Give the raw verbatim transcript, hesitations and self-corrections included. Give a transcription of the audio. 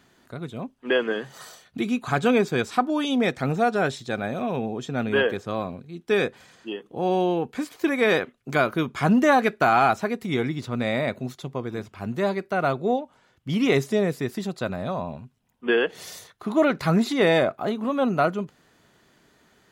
그죠? 네네. 근데 이 과정에서요, 사보임의 당사자시잖아요, 오신환 네. 의원께서. 이때, 예. 어, 패스트트랙에, 그러니까 그 반대하겠다, 사개특위 열리기 전에 공수처법에 대해서 반대하겠다라고 미리 에스엔에스에 쓰셨잖아요. 네. 그거를 당시에, 아니, 그러면 날 좀